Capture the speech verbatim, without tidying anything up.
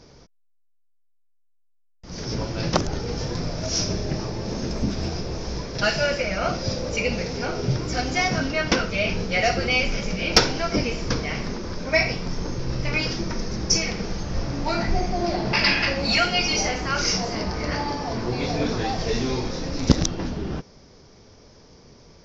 어서오세요. 지금부터 전자방명록에 여러분의 사진을 등록하겠습니다. Ready? three, two, one. 이용해주셔서 감사합니다.